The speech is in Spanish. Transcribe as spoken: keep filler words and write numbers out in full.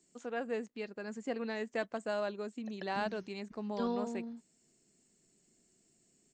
Dos horas despierta. No sé si alguna vez te ha pasado algo similar o tienes como, no sé. No,